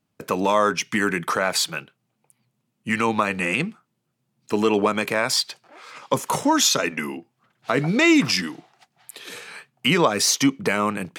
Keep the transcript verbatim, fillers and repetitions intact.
at the large, bearded craftsman. "You know my name?" the little Wemmick asked. "Of course I do. I made you." Eli stooped down and